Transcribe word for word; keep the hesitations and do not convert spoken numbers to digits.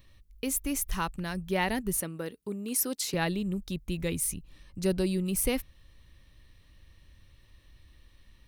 ਇਸ ਦੀ ਸਥਾਪਨਾ ਗਿਆਰਾਂ ਦਸੰਬਰ ਉੱਨੀ ਸੌ ਛਿਆਲੀ ਨੂੰ ਕੀਤੀ ਗਈ ਸੀ ਜਦੋਂ ਯੂਨੀਸੈਫ